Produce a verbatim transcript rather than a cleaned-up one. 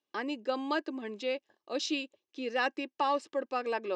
आनी गंमत म्हणजे अशी की राती पावस पडपाक लागलो.